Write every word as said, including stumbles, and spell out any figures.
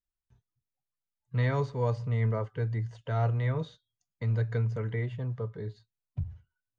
Neos was named after the star Neos in the constellation Puppis.